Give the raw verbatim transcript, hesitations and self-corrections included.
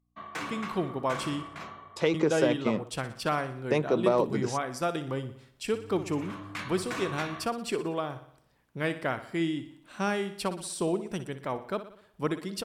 kinh khủng của báo chí. Take Nhưng a đây second. là một chàng trai người Think đã liên tục hủy hoại gia đình mình trước công chúng với số tiền hàng trăm triệu đô la, ngay cả khi hai trong số những thành viên cao cấp và được kính trọng